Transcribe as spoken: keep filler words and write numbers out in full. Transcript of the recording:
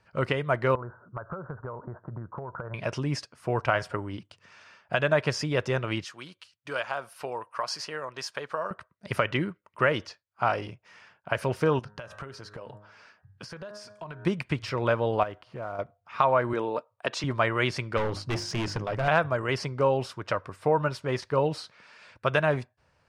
okay, my goal is, my process goal is to do core training at least four times per week. And then I can see at the end of each week, do I have four crosses here on this paper arc? If I do, great. I I fulfilled that process goal. So that's on a big picture level, like uh, how I will achieve my racing goals this season. Like I have my racing goals, which are performance-based goals, but then I've